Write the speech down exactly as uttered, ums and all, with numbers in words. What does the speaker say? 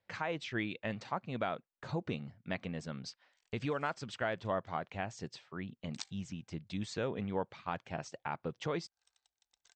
psychiatry and talking about coping mechanisms. If you are not subscribed to our podcast, it's free and easy to do so in your podcast app of choice.